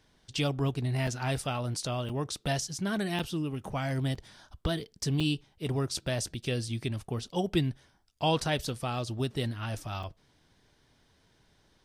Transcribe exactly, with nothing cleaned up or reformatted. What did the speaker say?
jailbroken and has iFile installed. It works best. It's not an absolute requirement, but to me, it works best because you can, of course, open all types of files within iFile.